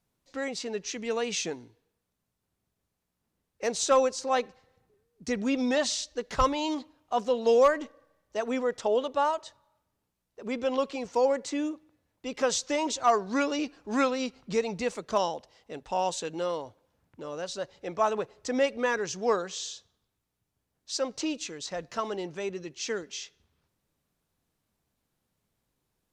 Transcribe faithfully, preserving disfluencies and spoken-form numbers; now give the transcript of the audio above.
experiencing the tribulation. And so it's like, did we miss the coming of the Lord that we were told about, that we've been looking forward to? Because things are really, really getting difficult. And Paul said, no, no, that's not. And by the way, to make matters worse, some teachers had come and invaded the church.